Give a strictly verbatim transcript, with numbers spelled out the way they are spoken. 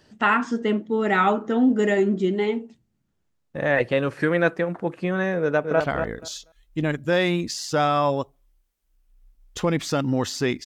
espaço temporal tão grande, né? É, que aí no filme ainda tem um pouquinho, né? Dá pra... Carriers. You know, they sell twenty percent more seats